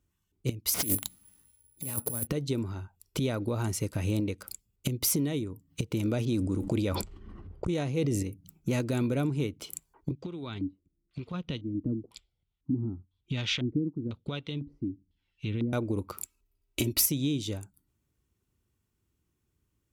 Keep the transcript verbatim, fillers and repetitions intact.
Empisi yakwata gye muha tiyagwa ahansi ekahendeka. Empisi nayo etemba ahaiguru kuriyaho. Kuyaherize yagambira muha eti mukuru wange nkwata gye ntagwa. Muha yashanka erikuza kukwata empisi rero yaguruka. Empisi yija